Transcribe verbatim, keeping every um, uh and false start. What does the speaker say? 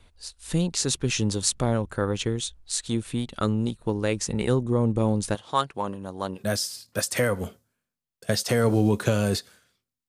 Faint suspicions of spiral curvatures, skew feet, unequal legs, and ill-grown bones that haunt one in a London. That's that's terrible. That's terrible because